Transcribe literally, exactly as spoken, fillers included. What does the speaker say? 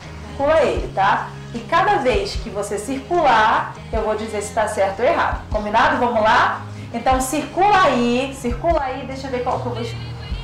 Pula ele, tá? E cada vez que você circular, eu vou dizer se está certo ou errado. Combinado? Vamos lá? Então circula aí, circula aí, deixa eu ver qual que eu vou...